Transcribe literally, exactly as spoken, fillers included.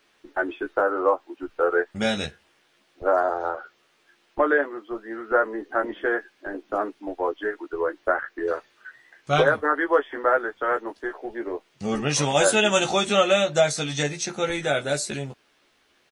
همیشه سر راه وجود داره. بله. و مال امروز و دیروز هم نیست، همیشه انسان مواجه بوده با این سختی ها. باید قوی باشیم. بله شاید نکته خوبی رو قربون شما آقای سلیمانی. خودتون حالا در سال جدید چه کاری در دست دارین؟